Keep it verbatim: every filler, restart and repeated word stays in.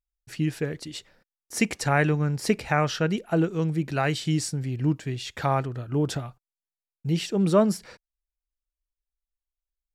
vielfältig. Zig Teilungen, zig Herrscher, die alle irgendwie gleich hießen wie Ludwig, Karl oder Lothar. Nicht umsonst